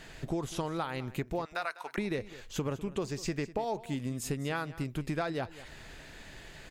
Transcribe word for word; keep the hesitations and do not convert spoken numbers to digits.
Un corso online che può andare a coprire, soprattutto se siete pochi gli insegnanti in tutta Italia,